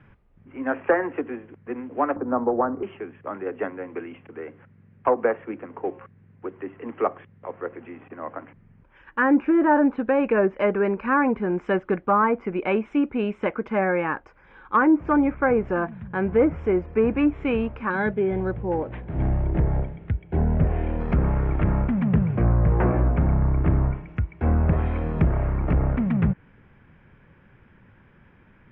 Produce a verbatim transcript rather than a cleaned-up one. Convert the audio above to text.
in a sense, it is the, one of the number one issues on the agenda in Belize today, how best we can cope with this influx of refugees in our country. And Trinidad and Tobago's Edwin Carrington says goodbye to the A C P Secretariat. I'm Sonia Fraser, and this is B B C Caribbean Report.